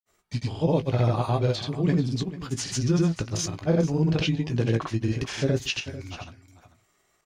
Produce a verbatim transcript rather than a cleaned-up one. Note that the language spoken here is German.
Die Roboter arbeiten ohnehin so präzise, dass man einen Unterschied in der Qualität feststellen kann.